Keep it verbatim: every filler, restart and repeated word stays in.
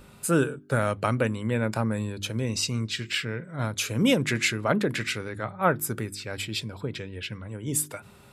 字的版本里面呢，他们也全面性支持啊、呃，全面支持、完整支持的一个二次被挤压曲线的绘制，也是蛮有意思的。